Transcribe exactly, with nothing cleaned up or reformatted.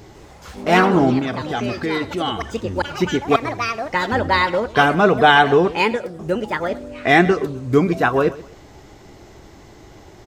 eo nổ mẹ bạc chạm một kê cho chỉ kịp quật cả mấy lục gà đốt cả mấy lục gà đốt em được đúng cái chảo ấy em được đúng cái chảo ấy